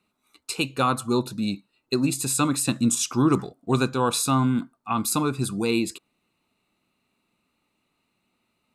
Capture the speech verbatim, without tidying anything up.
take God's will to be, at least to some extent, inscrutable, or that there are some um, some of his ways